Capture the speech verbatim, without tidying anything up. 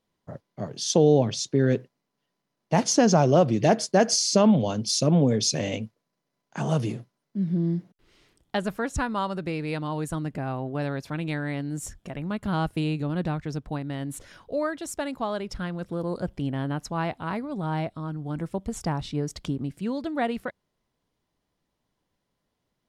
our, our soul, our spirit, that says, I love you. That's, that's someone somewhere saying, I love you. Mm-hmm. As a first-time mom of the baby, I'm always on the go, whether it's running errands, getting my coffee, going to doctor's appointments, or just spending quality time with little Athena. And that's why I rely on Wonderful Pistachios to keep me fueled and ready for